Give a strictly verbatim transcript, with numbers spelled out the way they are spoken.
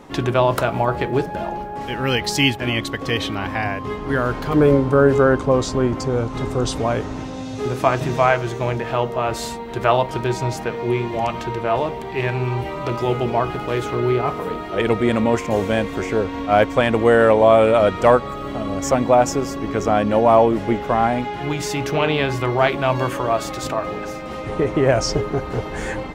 to develop that market with Bell. It really exceeds any expectation I had. We are coming very, very closely to, to first flight. The five two five is going to help us develop the business that we want to develop in the global marketplace where we operate. It'll be an emotional event for sure. I plan to wear a lot of uh, dark uh, sunglasses because I know I will be crying. We see twenty as the right number for us to start with. Yes.